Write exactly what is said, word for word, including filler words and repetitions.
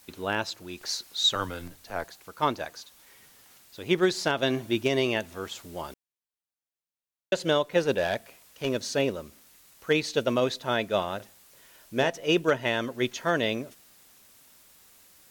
last week's sermon text for context. So Hebrews seven, beginning at verse one. This Melchizedek, king of Salem, priest of the Most High God, met Abraham returning